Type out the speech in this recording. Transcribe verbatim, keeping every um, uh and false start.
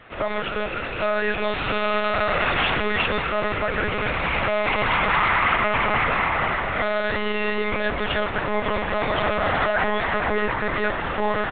Потому что является существующего статуса и именно этот участок выбран, потому что так вот какой есть скорость.